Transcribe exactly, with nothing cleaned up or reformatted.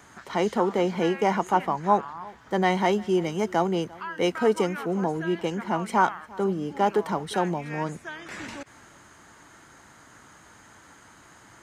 睇土地起嘅合法房屋，但係喺二零一九年被區政府無預警強拆，到而家都投訴無門。